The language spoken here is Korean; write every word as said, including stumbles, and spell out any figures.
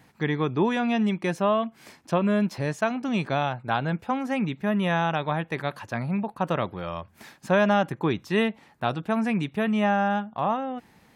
그리고 노영현님께서 저는 제 쌍둥이가 나는 평생 네 편이야 라고 할 때가 가장 행복하더라고요. 서연아 듣고 있지? 나도 평생 네 편이야. 아,